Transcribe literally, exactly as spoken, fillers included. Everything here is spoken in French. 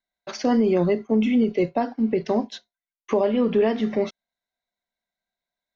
La personne ayant répondu n'était pas compétente pour aller au-delà du constat.